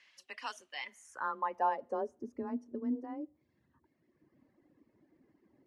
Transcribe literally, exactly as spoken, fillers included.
Because of this, um, my diet does just go out of the window.